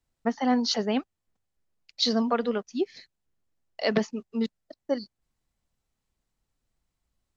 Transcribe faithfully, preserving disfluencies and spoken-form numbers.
مثلا شازام. شازام برضو لطيف. آه، بس م- مش نفس ال-